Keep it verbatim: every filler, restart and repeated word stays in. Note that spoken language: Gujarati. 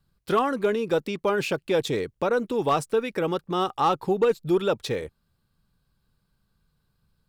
ત્રણ ગણી ગતિ પણ શક્ય છે, પરંતુ વાસ્તવિક રમતમાં આ ખૂબ જ દુર્લભ છે.